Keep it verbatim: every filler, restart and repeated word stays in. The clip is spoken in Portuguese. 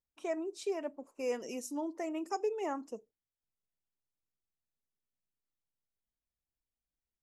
que é mentira, porque isso não tem nem cabimento.